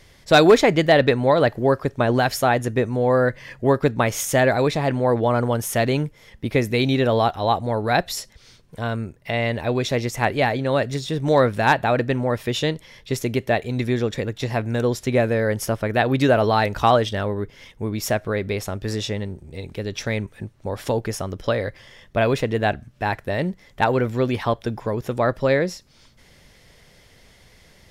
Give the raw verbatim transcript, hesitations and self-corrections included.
So I wish I did that a bit more, like work with my left sides a bit more, work with my setter. I wish I had more one-on-one setting because they needed a lot, a lot more reps. Um, and I wish I just had, yeah, you know what, just, just more of that. That would have been more efficient just to get that individual trade, like just have middles together and stuff like that. We do that a lot in college now where we, where we separate based on position and, and get to train and more focus on the player. But I wish I did that back then. That would have really helped the growth of our players.